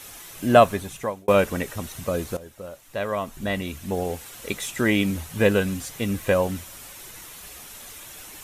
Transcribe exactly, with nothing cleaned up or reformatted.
love is a strong word when it comes to Bozo, but there aren't many more extreme villains in film.